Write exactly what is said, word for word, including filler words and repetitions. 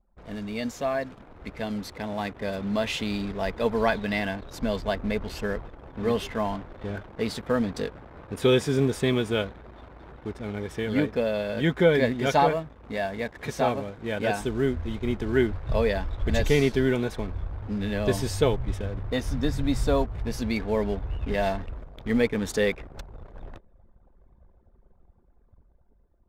and then the inside becomes kind of like a mushy, like overripe banana. It smells like maple syrup, real strong. Yeah. They used to ferment it. And so this isn't the same as a, which I'm not gonna say it right. Yucca. Yucca. Cassava. Yeah, yucca cassava. cassava. Yeah, that's yeah. the root. You can eat the root. Oh yeah. But you can't eat the root on this one. No. This is soap, you said. This this would be soap. This would be horrible. Yeah. You're making a mistake.